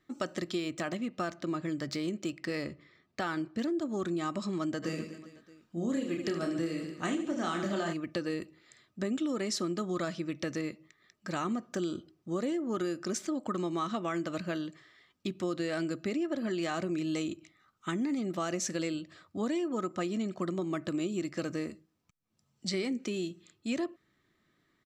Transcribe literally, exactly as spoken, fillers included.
பத்திரிகையை தடவி பார்த்து மகிழ்ந்த ஜெயந்திக்கு தான் பிறந்த ஊர் ஞாபகம் வந்தது. ஊரை விட்டு வந்து ஐம்பது ஆண்டுகளாகிவிட்டது. பெங்களூரே சொந்த ஊராகிவிட்டது. கிராமத்தில் ஒரே ஒரு கிறிஸ்தவ குடும்பமாக வாழ்ந்தவர்கள். இப்போது அங்கு பெரியவர்கள் யாரும் இல்லை. அண்ணனின் வாரிசுகளில் ஒரே ஒரு பையனின் குடும்பம் மட்டுமே இருக்கிறது. ஜெயந்தி இற